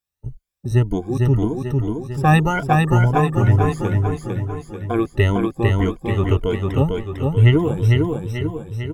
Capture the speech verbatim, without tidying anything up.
যে বহুতো লোক চাইবাৰ আক্ৰমণৰ বলি হৈছিল আৰু তেওঁলোকৰ ব্যক্তিগত তথ্য হেৰুৱাইছিল।